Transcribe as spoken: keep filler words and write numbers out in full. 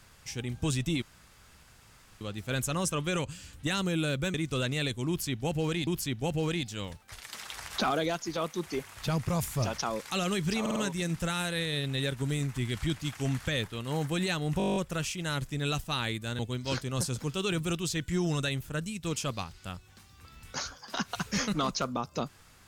in positivo a differenza nostra, ovvero diamo il benvenuto a Daniele Coluzzi. Buon pomeriggio. Coluzzi, buon pomeriggio. Ciao ragazzi, ciao a tutti. Ciao prof. Ciao ciao. Allora, noi prima ciao. di entrare negli argomenti che più ti competono, vogliamo un po' trascinarti nella faida, abbiamo coinvolto i nostri ascoltatori, ovvero tu sei più uno da infradito o ciabatta? No, ciabatta.